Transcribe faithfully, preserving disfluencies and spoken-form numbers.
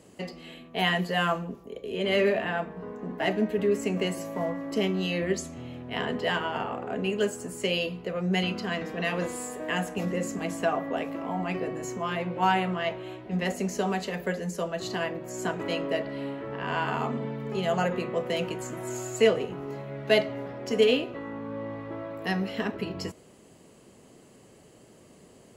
And um, you know, uh, I've been producing this for ten years, and uh, needless to say, there were many times when I was asking this myself, like, oh my goodness, why why am I investing so much effort and so much time into something that um, you know, a lot of people think it's, it's silly. But today I'm happy to